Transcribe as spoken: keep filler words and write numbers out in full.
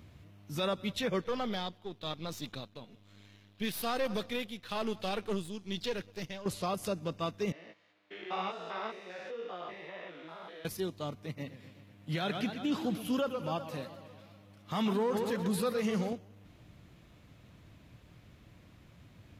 जरा पीछे हटो ना, मैं आपको उतारना सिखाता हूं। फिर सारे बकरे की खाल उतार कर हुजूर नीचे रखते हैं और साथ साथ बताते हैं ऐसे उतारते हैं। यार कितनी खूबसूरत बात है, हम रोड से गुजर रहे हों,